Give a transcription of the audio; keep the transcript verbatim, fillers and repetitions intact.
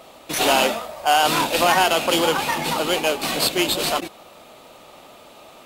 Today. Um, if I had, I probably would have written a, a speech or something.